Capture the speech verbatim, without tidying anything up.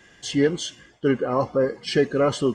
Tritt auch bei Jack Russell